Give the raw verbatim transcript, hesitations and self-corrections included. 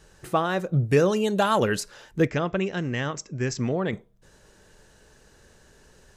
five billion dollars, the company announced this morning.